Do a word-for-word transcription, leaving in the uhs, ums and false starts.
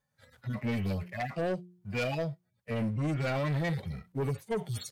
Companies like Apple, Dell, and Booz Allen Hamilton, with a focus